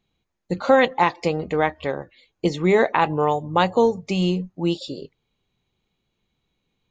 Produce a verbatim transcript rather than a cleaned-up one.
The current acting director is Rear Admiral Michael D. Weehkee.